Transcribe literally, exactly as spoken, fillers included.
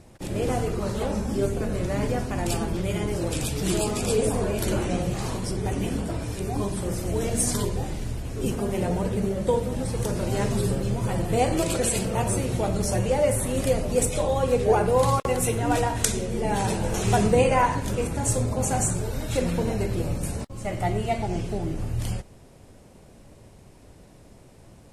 Bandera de Ecuador y otra medalla para la bandera de Guayaquil. Eso es lo que ha hecho con su talento, con su esfuerzo y con el amor que todos los ecuatorianos tuvimos al verlo presentarse, y cuando salía a decir aquí estoy, Ecuador, enseñaba la, la bandera. Estas son cosas que nos ponen de pie. Cercanía con el público.